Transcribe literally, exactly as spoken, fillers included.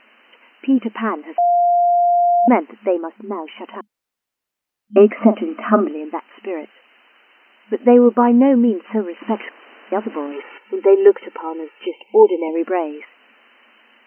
Peter Pan has meant that they must now shut up. They accepted it humbly in that spirit, but they were by no means so respectful of the other boys, whom they looked upon as just ordinary braves.